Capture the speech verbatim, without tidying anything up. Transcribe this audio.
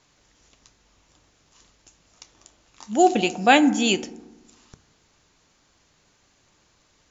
бублик бандит